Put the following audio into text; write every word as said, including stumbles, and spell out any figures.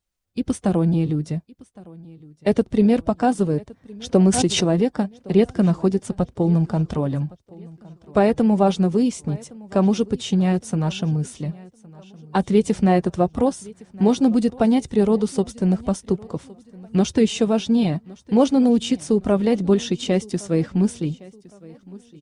и посторонние люди. Этот пример показывает, что мысли человека редко находятся под полным контролем. Поэтому важно выяснить, кому же подчиняются наши мысли. Ответив на этот вопрос, можно будет понять природу собственных поступков. Но что еще важнее, можно научиться управлять большей частью своих мыслей.